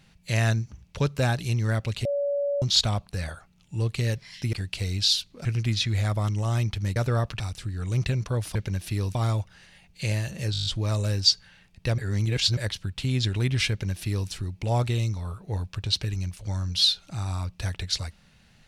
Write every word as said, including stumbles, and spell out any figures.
and put that in your application. Don't stop there. Look at the your case, opportunities you have online to make other opportunities through your LinkedIn profile in a field file, and as well as demonstrating your expertise or leadership in a field through blogging or, or participating in forums, uh, tactics like